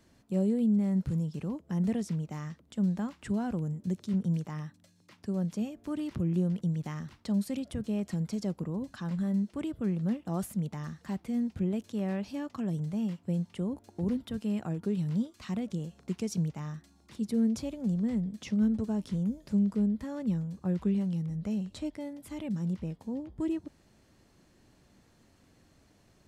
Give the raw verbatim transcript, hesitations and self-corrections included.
여유 있는 분위기로 만들어집니다. 좀 더 조화로운 느낌입니다. 두 번째, 뿌리 볼륨입니다. 정수리 쪽에 전체적으로 강한 뿌리 볼륨을 넣었습니다. 같은 블랙 계열 헤어 컬러인데 왼쪽, 오른쪽의 얼굴형이 다르게 느껴집니다. 기존 체릭님은 중안부가 긴 둥근 타원형 얼굴형이었는데 최근 살을 많이 빼고 뿌리